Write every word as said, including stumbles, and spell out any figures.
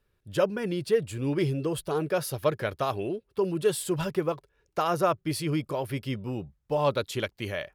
جب میں نیچے جنوبی ہندوستان کا سفر کرتا ہوں تو مجھے صبح کے وقت تازہ پیسی ہوئی کافی کی بو بہت اچھی لگتی ہے۔